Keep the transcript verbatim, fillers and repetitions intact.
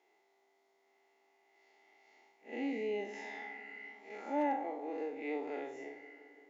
Привет, я в Белгороде.